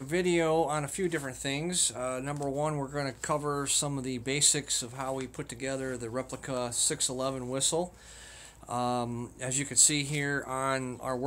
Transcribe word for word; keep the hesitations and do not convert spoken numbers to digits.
video on a few different things. Uh, number one, we're going to cover some of the basics of how we put together the replica six eleven whistle. Um, as you can see here on our